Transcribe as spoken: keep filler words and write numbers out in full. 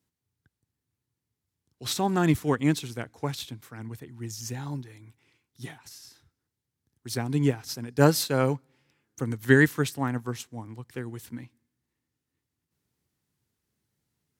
Well, Psalm ninety-four answers that question, friend, with a resounding yes. Resounding yes. And it does so from the very first line of verse one. Look there with me.